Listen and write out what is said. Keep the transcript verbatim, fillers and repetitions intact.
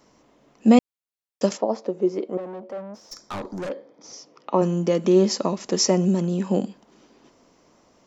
Many are forced to visit remittance outlets on their days off to send money home.